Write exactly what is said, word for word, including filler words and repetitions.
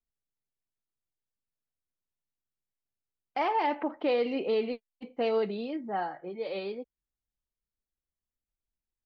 É, porque ele, ele teoriza, ele, ele